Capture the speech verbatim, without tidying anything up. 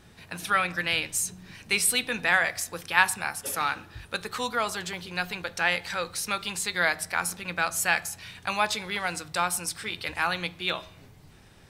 and throwing grenades. They sleep in barracks with gas masks on, but the cool girls are drinking nothing but Diet Coke, smoking cigarettes, gossiping about sex, and watching reruns of Dawson's Creek and Ally McBeal.